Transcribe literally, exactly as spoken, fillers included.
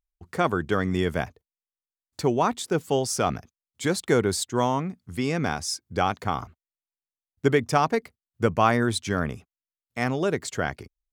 covered during the event. To watch the full summit, just go to strong V M S dot com. The big topic? The buyer's journey, analytics tracking,